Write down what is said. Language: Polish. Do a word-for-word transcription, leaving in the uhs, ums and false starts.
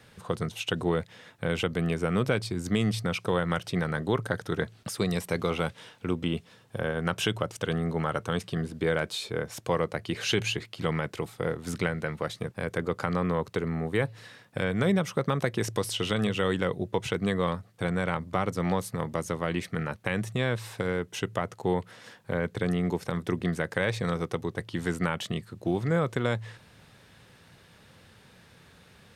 wchodząc w szczegóły, żeby nie zanudzać, zmienić na szkołę Marcina Nagórka, który słynie z tego, że lubi na przykład w treningu maratońskim zbierać sporo takich szybszych kilometrów względem właśnie tego kanonu, o którym mówię. No i na przykład mam takie spostrzeżenie, że o ile u poprzedniego trenera bardzo mocno bazowaliśmy na tętnie w przypadku treningów tam w drugim zakresie, no to to był taki wyznacznik główny, o tyle